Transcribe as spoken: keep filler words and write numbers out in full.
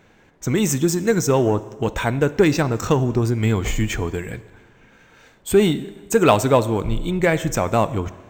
什么意思？就是那个时候我我谈的对象的客户都是没有需求的人，所以这个老师告诉我，你应该去找到有